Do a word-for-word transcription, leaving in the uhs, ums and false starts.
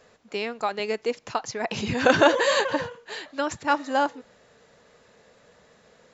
Damn, got negative thoughts right here. No self love